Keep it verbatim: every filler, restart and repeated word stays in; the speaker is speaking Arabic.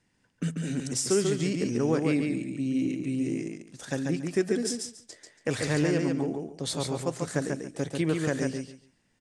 الهيستولوجي دي اللي هو ايه بي بي بتخليك تدرس الخلايا من جوه، تصرفات الخلايا، تركيب الخلايا.